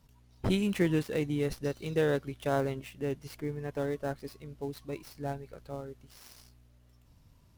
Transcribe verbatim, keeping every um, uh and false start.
He introduced ideas that indirectly challenged the discriminatory taxes imposed by Islamic authorities.